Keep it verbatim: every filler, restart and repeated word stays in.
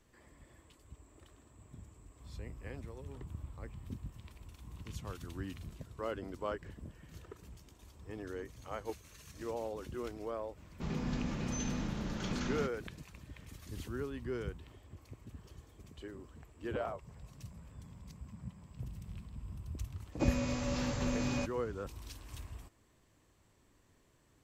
Saint Angelo. I, it's hard to read riding the bike. At any rate, I hope you all are doing well. It's good. It's really good to get out and enjoy the